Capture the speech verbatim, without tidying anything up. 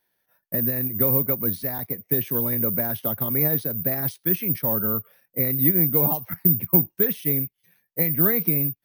and then go hook up with Zach at fish orlando bass dot com. He has a bass fishing charter, and you can go out and go fishing and drinking